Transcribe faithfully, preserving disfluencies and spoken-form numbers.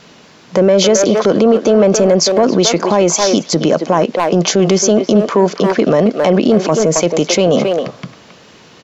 The measures include limiting maintenance work which requires heat to be applied, introducing improved equipment, and reinforcing safety training.